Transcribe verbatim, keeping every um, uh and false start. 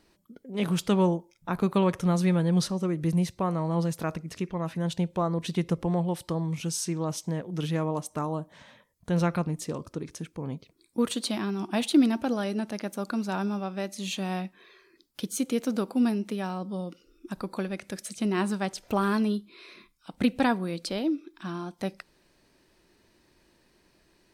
nech už to bol akokoľvek to nazvieme, nemusel to byť biznis plán, ale naozaj strategický plán a finančný plán. Určite to pomohlo v tom, že si vlastne udržiavala stále ten základný cieľ, ktorý chceš plniť. Určite áno. A ešte mi napadla jedna taká celkom zaujímavá vec, že keď si tieto dokumenty alebo akokoľvek to chcete nazvať, plány pripravujete, a tak